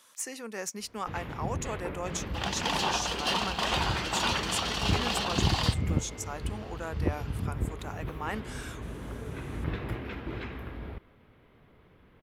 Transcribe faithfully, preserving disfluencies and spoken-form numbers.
und er ist nicht nur ein Autor der deutschen Geschichte schreiben. Man kennt ihn zum Beispiel der Süddeutschen Zeitung oder der Frankfurter Allgemeinen.